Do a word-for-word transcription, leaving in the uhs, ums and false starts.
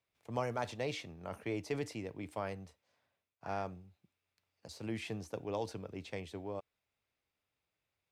from our imagination and our creativity that we find um, solutions that will ultimately change the world.